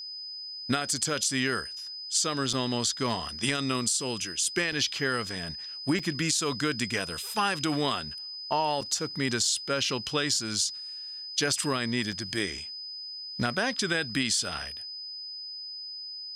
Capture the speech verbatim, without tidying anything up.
Not to touch the earth. Summer's almost gone. The Unknown Soldier, Spanish Caravan, We Could Be So Good Together, Five to One, all took me to special places just where I needed to be. Now back to that B-side.